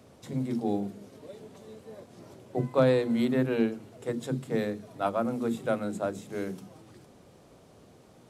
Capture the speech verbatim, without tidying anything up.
챙기고 국가의 미래를 개척해 나가는 것이라는 사실을